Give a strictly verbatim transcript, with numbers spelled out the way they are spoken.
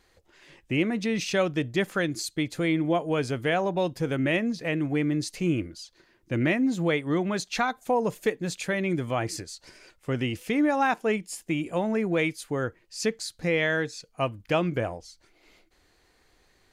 The images showed the difference between what was available to the men's and women's teams. The men's weight room was chock full of fitness training devices. For the female athletes, the only weights were six pairs of dumbbells.